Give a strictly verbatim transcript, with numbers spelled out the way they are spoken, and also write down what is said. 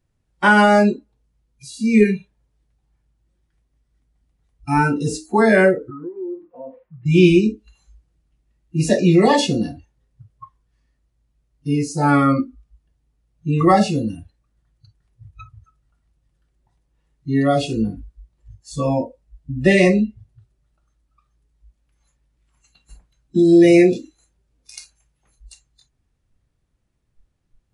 and here and square root of d is a irrational. Is um irrational. Irrational. So then length